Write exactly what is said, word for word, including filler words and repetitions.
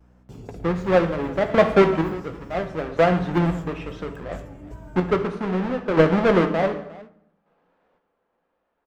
És la inevitable foto de finals dels anys vint d'això segle i que testimonia que la vida local